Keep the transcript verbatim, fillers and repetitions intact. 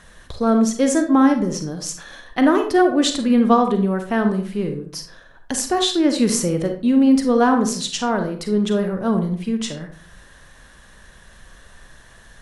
Plums isn't my business, and I don't wish to be involved in your family feuds, especially as you say that you mean to allow Missus Charlie to enjoy her own in future.